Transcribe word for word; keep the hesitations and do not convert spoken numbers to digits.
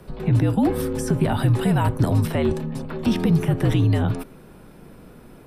im Beruf sowie auch im privaten Umfeld. Ich bin Katharina.